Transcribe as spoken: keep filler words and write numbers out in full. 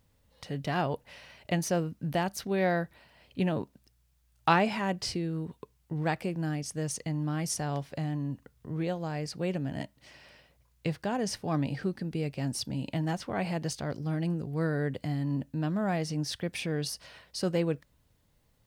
to doubt. And so that's where, you know, I had to recognize this in myself and realize, wait a minute, if God is for me, who can be against me? And that's where I had to start learning the word and memorizing scriptures so they would